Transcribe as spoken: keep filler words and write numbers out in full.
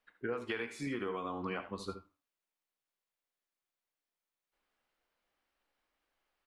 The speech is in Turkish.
Biraz gereksiz geliyor bana onu yapması.